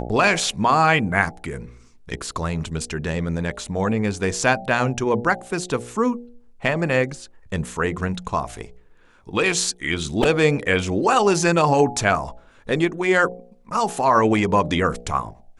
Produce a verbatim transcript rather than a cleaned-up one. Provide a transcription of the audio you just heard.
"Bless my napkin!" exclaimed Mister Damon the next morning as they sat down to a breakfast of fruit, ham and eggs, and fragrant coffee. "This is living as well as in a hotel, and yet we are, how far are we above the earth, Tom?"